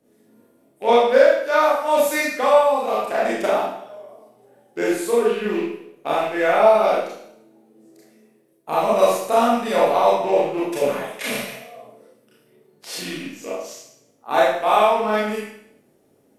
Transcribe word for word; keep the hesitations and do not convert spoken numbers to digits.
For nature must see God at any time. They saw you and they had an understanding of how God looked like. Jesus. I bow my knee